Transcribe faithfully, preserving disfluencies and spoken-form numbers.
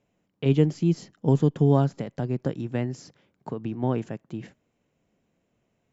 agencies also told us that targeted events could be more effective